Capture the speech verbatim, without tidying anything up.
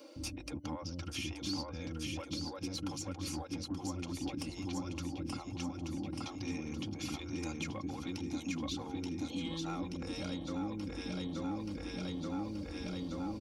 Take a positive shift. What what is possible? What is possible? What you need? What do you come to? What do you come there to the feeling that you are already that you are already out there? I know. I know. I know. I know.